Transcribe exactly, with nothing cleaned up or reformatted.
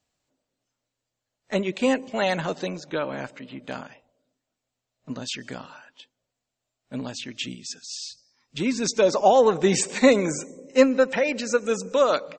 And you can't plan how things go after you die unless you're God, unless you're Jesus. Jesus does all of these things in the pages of this book.